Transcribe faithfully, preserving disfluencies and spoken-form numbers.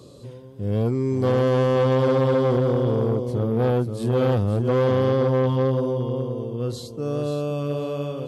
إنا توجهنا واستقبلنا